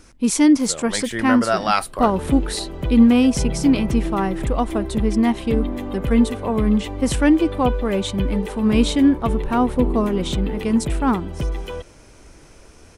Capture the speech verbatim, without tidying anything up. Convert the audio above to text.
He sent his so trusted sure counselor, Paul Fuchs, in May sixteen eighty-five to offer to his nephew, the Prince of Orange, his friendly cooperation in the formation of a powerful coalition against France.